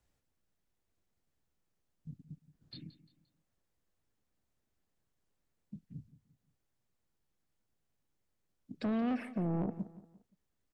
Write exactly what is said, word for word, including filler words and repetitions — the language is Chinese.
衣服